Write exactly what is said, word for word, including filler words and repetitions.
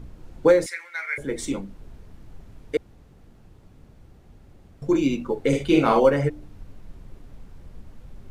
puede ser una reflexión. El jurídico es quien ahora es el